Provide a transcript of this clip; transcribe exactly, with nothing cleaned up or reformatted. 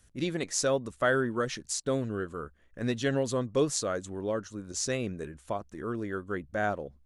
It even excelled the fiery rush at Stone River, and the generals on both sides were largely the same that had fought the earlier great battle.